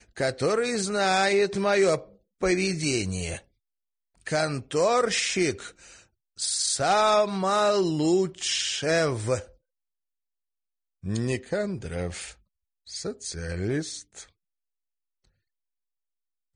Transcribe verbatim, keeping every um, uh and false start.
который знает мое поведение. Конторщик Самолучшев. Никандров, социалист.